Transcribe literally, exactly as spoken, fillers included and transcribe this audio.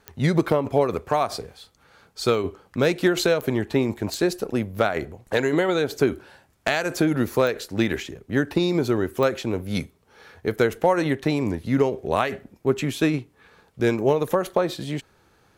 You become part of the process. So make yourself and your team consistently valuable. And remember this too, attitude reflects leadership. Your team is a reflection of you. If there's part of your team that you don't like what you see, then one of the first places you